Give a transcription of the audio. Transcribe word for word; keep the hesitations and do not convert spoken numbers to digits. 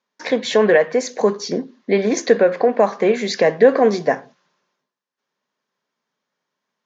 Pour de la Thesprotie, les listes peuvent comporter jusqu'à deux candidats.